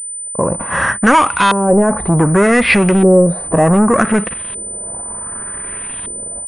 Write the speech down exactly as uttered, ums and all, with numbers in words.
školy. No a nějak v té době šel domů z tréninku atlet